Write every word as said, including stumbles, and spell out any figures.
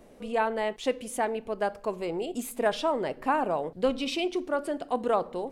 bijane przepisami podatkowymi i straszone karą do dziesięć procent obrotu